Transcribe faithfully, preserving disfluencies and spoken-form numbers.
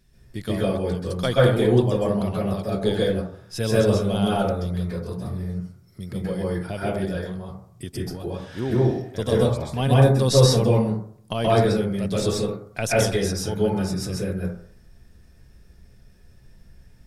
pikavoittoa. Kaikkea uutta varmaan kannattaa kokeilla sellaisella määrällä, minkä, tota, niin, minkä voi hävitä ilman itkua. Juu, tota, tota, mainittiin tuossa tuon aikaisemmin tuossa äskeisessä kommentissa sen, että